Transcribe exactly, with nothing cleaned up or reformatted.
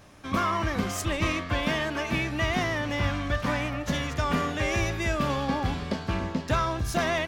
Morning, sleep in the evening, in between she's gonna leave you. Don't say